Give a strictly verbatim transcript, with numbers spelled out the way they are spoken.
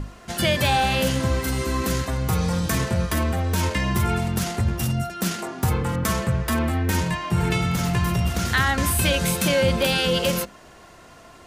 today. I'm six today. It's